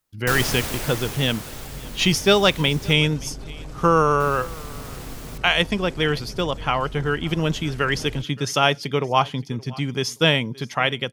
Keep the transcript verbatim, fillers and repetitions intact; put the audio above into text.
very sick because of him. She still like maintains her. I think like there is still a power to her, even when she's very sick and she decides to go to Washington to do this thing to try to get